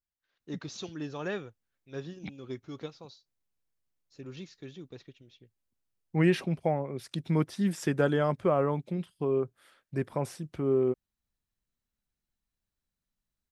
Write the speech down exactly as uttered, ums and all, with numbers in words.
Et que si on me les enlève, ma vie n'aurait plus aucun sens. C'est logique ce que je dis ou pas, ce que tu me suis? Oui, je comprends. Ce qui te motive, c'est d'aller un peu à l'encontre euh, des principes euh,